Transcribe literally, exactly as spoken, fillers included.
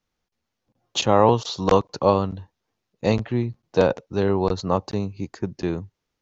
Charles looked on, angry that there was nothing he could do.